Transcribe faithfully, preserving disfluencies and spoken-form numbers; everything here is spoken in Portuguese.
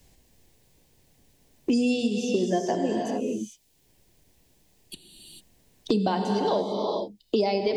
Isso, exatamente. E bate de novo. E aí